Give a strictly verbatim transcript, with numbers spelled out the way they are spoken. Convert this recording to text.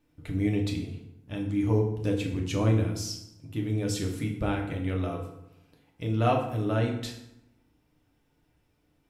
community, and we hope that you would join us, giving us your feedback and your love. In love and light,